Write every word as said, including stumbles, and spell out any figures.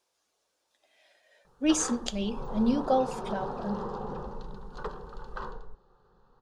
Recently, a new golf club